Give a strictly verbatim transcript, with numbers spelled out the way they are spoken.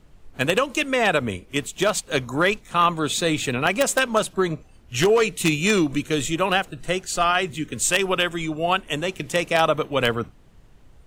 And they don't get mad at me. It's just a great conversation. And I guess that must bring joy to you because you don't have to take sides. You can say whatever you want, and they can take out of it whatever